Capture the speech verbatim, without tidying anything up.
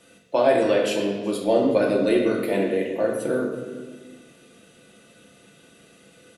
by-election was won by the Labour candidate Arthur